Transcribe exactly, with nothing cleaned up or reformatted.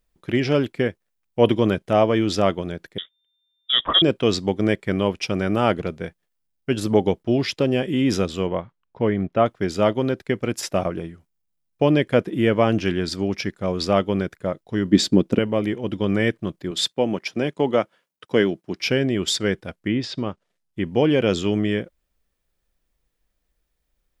križaljke, odgonetavaju zagonetke. Ne to zbog neke novčane nagrade, već zbog opuštanja i izazova kojim takve zagonetke predstavljaju. Ponekad i evanđelje zvuči kao zagonetka koju bismo trebali odgonetnuti uz pomoć nekoga tko je upućeniji u Sveta pisma i bolje razumije